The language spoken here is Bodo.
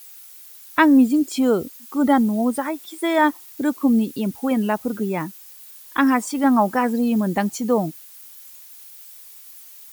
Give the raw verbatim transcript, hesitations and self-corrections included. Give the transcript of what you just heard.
आं मिजिंथियो गोदान न'आव जायखिजाया रोखोमनि एम्फौ-एनलाफोर गैया। आंहा सिगाङाव गाज्रि मोन्दांथि दं।